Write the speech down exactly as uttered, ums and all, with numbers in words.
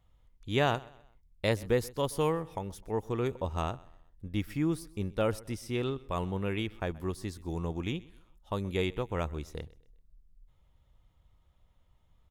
ইয়াক এছবেষ্টছৰ সংস্পৰ্শলৈ অহা ডিফিউজ ইণ্টাৰষ্টিচিয়েল পালমোনৰী ফাইব্ৰোচিছ গৌণ বুলি সংজ্ঞায়িত কৰা হৈছে।